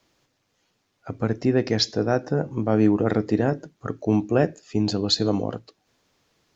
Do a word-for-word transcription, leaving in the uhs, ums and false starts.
A partir d'aquesta data va viure retirat per complet fins a la seva mort.